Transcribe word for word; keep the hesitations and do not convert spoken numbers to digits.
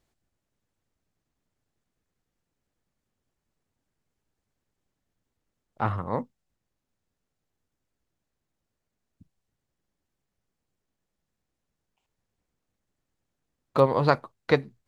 Ajá. Como, o sea, que